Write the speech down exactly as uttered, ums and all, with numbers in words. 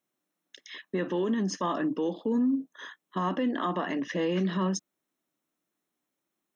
Wir wohnen zwar in Bochum, haben aber ein Ferienhaus